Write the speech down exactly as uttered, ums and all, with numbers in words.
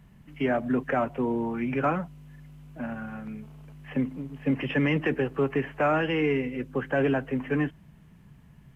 si è bloccato I G R A ehm, sem- semplicemente per protestare e portare l'attenzione